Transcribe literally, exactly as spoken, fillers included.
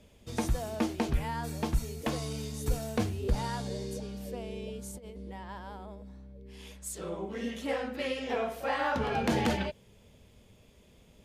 It's the reality face, the reality, face it now. So we can be a family.